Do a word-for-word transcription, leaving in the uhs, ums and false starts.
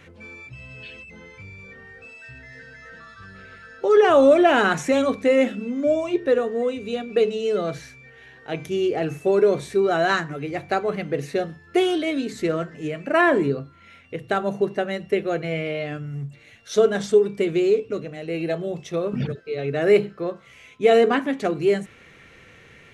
Hola, hola, sean ustedes muy, pero muy bienvenidos aquí al Foro Ciudadano, que ya estamos en versión televisión y en radio. Estamos justamente con eh, Zona Sur T V, lo que me alegra mucho, lo que agradezco, y además nuestra audiencia.